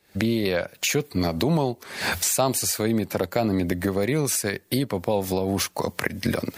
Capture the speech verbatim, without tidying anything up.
Бея что-то надумал, сам со своими тараканами договорился и попал в ловушку определенно.